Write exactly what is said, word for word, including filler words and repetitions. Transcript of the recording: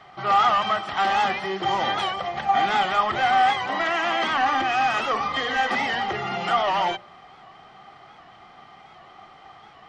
ضامت حياتكم انا الاولاد ما لهم كلام النوم.